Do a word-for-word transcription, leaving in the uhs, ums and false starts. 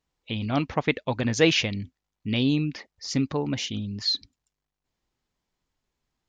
a non-profit organization named Simple Machines.